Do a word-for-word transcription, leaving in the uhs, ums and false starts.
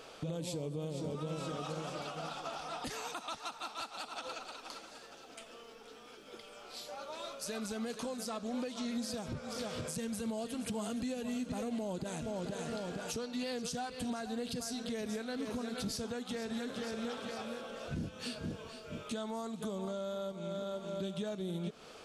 زمزمه کن زبون بگیر، زمزمه هاتون تو هم بیاری برای مادر، چون دیگه امشب تو مدینه کسی گریه نمی کنه که صدا گریه گریه گمان کنم دگرین